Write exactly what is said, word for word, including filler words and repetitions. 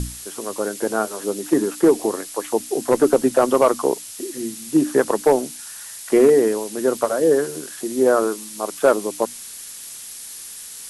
es unha cuarentena nos domicilios. Que ocorre? Pois o, o propio capitán do barco dice, propón, que o mellor para él sería marchar do porto